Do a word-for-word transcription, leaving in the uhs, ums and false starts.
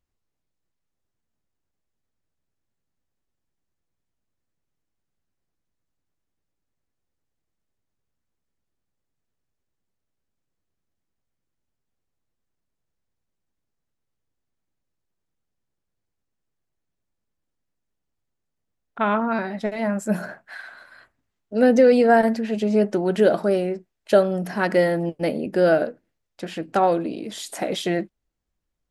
啊，这样子，那就一般就是这些读者会争他跟哪一个就是道理是才是